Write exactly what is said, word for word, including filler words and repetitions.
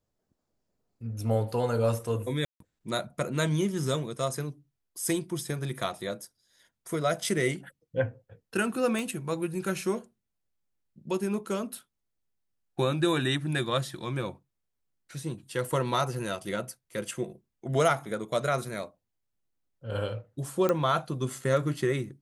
Desmontou o negócio Ô, todo. meu, na, pra- na minha visão, eu tava sendo cem por cento delicado, tá ligado? Fui lá, tirei, tranquilamente, o bagulho encaixou, botei no canto. Quando eu olhei pro negócio, ô meu, tipo assim, tinha formado a janela, tá ligado? Que era tipo o buraco, tá ligado? O quadrado da janela. Aham. O formato do ferro que eu tirei